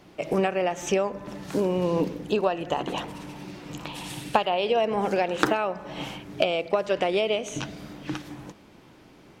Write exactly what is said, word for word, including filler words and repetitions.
Una relación mmm, igualitaria. Para ello hemos organizado eh, cuatro talleres